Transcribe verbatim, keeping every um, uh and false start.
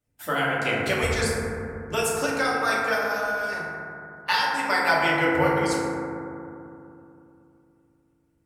for Hamilton. Can we just, let's click on like, uh, athlete might not be a good point because